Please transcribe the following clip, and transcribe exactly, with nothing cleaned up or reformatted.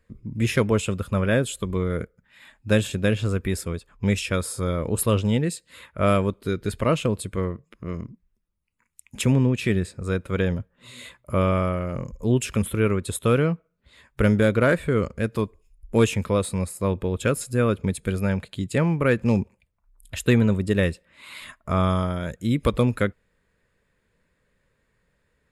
еще больше вдохновляют, чтобы дальше и дальше записывать. Мы сейчас усложнились. Вот ты спрашивал, типа, чему научились за это время? Лучше конструировать историю. Прям биографию. Это вот очень классно у нас стало получаться делать. Мы теперь знаем, какие темы брать, ну, что именно выделять. И потом, как